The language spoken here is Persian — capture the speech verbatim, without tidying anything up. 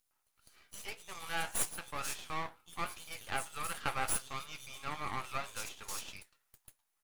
یک نمونه از این سفارش‌ها آن که یک ابزار خبررسانی بینام آنلاین داشته باشید.